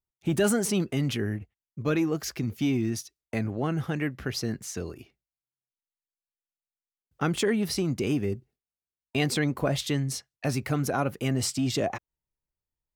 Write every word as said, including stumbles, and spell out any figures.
He doesn't seem injured, but he looks confused and one hundred percent silly. I'm sure you've seen David answering questions as he comes out of anesthesia